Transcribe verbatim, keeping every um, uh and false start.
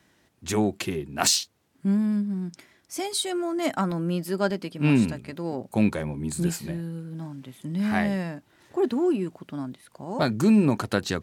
情景なし。うん、先週もねあの水が出てきましたけど、うん、今回も水ですね。水なんですね、はい、これどういうことなんですか？まあ、軍の形は